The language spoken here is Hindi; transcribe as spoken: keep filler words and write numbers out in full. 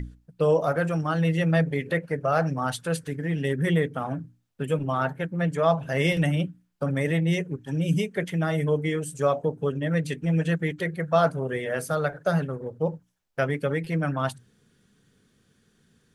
तो अगर जो मान लीजिए मैं बीटेक के बाद मास्टर्स डिग्री ले भी लेता हूँ, तो जो मार्केट में जॉब है ही नहीं, तो मेरे लिए उतनी ही कठिनाई होगी उस जॉब को खोजने में जितनी मुझे बीटेक के बाद हो रही है। ऐसा लगता है लोगों को कभी कभी कि मैं मास्टर